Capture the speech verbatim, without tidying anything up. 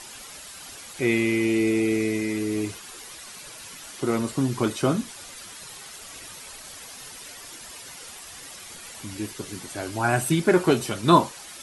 Eh, probemos con un colchón. Un diez por ciento, o sea, almohada sí, pero colchón no.